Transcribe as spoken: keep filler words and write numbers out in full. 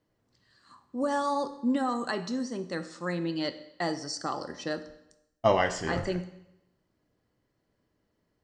Well, no, I do think they're framing it as a scholarship. Oh, I see. I Okay. think